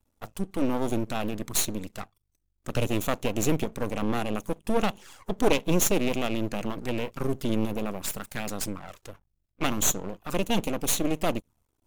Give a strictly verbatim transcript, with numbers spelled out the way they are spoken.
a tutto un nuovo ventaglio di possibilità. Potrete infatti ad esempio programmare la cottura oppure inserirla all'interno delle routine della vostra casa smart. Ma non solo, avrete anche la possibilità di